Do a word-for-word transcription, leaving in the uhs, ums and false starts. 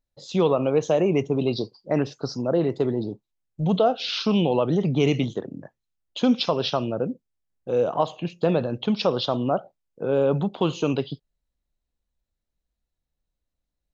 C E O'larına vesaire iletebilecek. En üst kısımlara iletebilecek. Bu da şunun olabilir, geri bildirimde. Tüm çalışanların e, ast üst demeden tüm çalışanlar e, bu pozisyondaki